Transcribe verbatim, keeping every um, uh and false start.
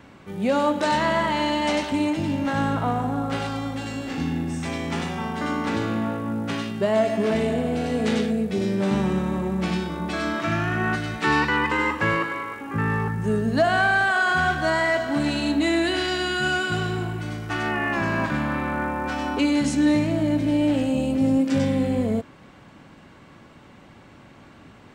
You're back in my arms, back where you belong. The love that we knew is living.